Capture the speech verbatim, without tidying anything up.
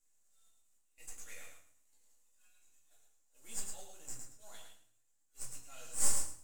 It's a three oh. The reason open is important is because